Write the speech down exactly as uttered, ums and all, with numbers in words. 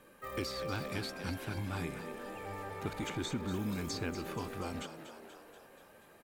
Es war erst Anfang Mai, doch die Schlüsselblumen in Stapleford waren